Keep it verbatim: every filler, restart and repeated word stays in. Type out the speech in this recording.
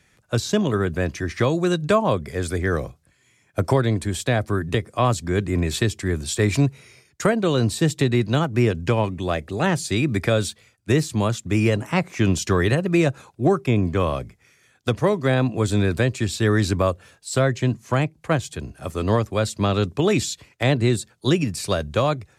a similar adventure show with a dog as the hero. According to staffer Dick Osgood in his history of the station, Trendle insisted it not be a dog like Lassie because this must be an action story. It had to be a working dog. The program was an adventure series about Sergeant Frank Preston of the Northwest Mounted Police and his lead sled dog,